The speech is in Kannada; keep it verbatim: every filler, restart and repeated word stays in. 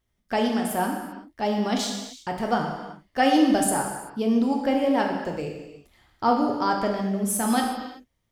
ಕೈಮಸ, ಕೈಮಷ್ ಅಥವಾ ಕೈಂಬಸ ಎಂದೂ ಕರೆಯಲಾಗುತ್ತದೆ. ಅವು ಆತನನ್ನು ಸಮರ್